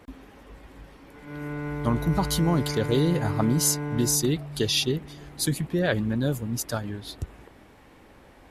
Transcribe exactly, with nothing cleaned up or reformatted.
Dans le compartiment éclairé, Aramis, blessé, caché, s'occupait à une manœuvre mystérieuse.